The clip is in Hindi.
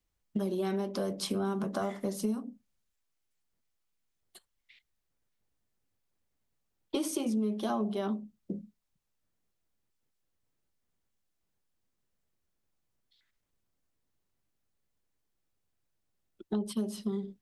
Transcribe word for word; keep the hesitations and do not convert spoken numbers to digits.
बढ़िया, मैं तो अच्छी हूँ। आप बताओ आप कैसे हो? किस चीज में क्या हो गया? अच्छा अच्छा।